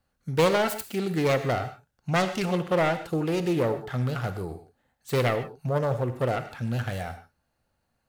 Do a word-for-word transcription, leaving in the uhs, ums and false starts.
Ballast किल गैयाब्ला माल्टिहलफोरा थौले दैयाव थांनो हागौ जेराव मन'हलफोरा थांनो हाया।